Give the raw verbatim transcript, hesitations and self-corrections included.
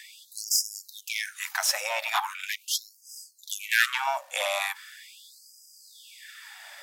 escasez hídrica por el año. El año eh,